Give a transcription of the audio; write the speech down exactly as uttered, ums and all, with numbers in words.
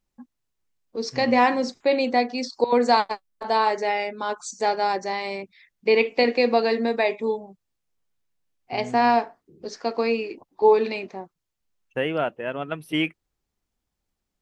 उसका हम्म। ध्यान उस पे नहीं था कि स्कोर ज्यादा आ जाए, मार्क्स ज्यादा आ जाए, डायरेक्टर के बगल में बैठूं, ऐसा हम्म। उसका कोई गोल नहीं था। सही बात है यार, मतलब सीख